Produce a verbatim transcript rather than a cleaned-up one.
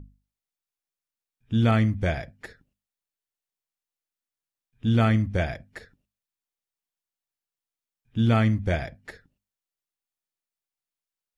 line back, line back, line back,